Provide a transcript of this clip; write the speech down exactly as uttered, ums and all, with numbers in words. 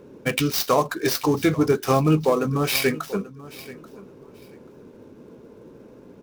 Metal stock is coated with a thermal polymer shrink film.